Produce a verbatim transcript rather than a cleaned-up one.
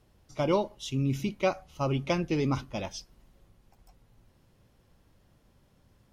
Mascaró significa fabricante de máscaras.